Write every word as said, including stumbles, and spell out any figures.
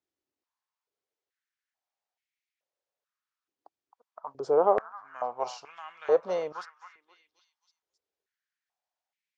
بصراحة ما برشلونة عاملة يا ابني بُص